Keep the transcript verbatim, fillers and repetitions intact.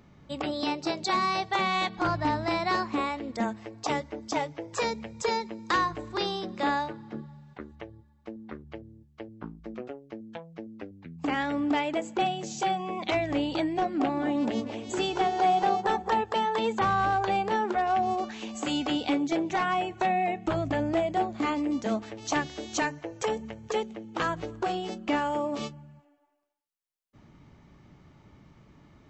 The engine driver pull the little handle. Chug, chug, toot, toot, off we go. Down by the station early in the morning, see the little popper bellies all in a row. See the engine driver pull the little handle. Chug, chug, toot, toot, off we go.